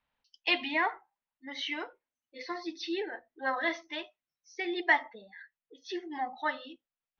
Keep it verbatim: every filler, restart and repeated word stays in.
Eh bien, monsieur, les sensitives doivent rester célibataires, et si vous m'en croyez,